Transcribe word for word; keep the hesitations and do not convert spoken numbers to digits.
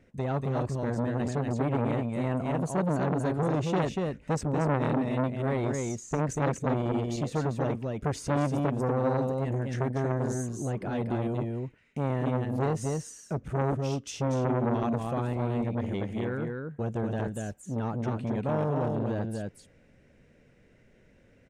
the alcohol experiment, and I started reading it, and all of a sudden I was like, holy shit, this woman, Annie Grace, thinks like me. She sort of like perceives the world and her triggers like I do. And this approach to modifying your behavior, whether that's not drinking at all, whether that's